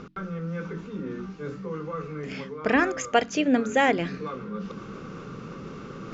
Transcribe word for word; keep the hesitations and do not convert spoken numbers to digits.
пранк в спортивном зале.